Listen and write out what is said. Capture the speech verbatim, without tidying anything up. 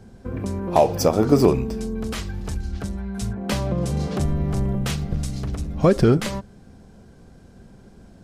Hauptsache gesund. Heute